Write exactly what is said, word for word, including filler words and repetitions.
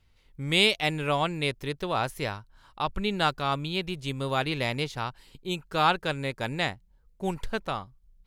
में एनरॉन नेतृत्व आसेआ अपनी नाकामियें दी जिम्मेवारी लैने शा इन्कार करने कन्नै कुंठत आं।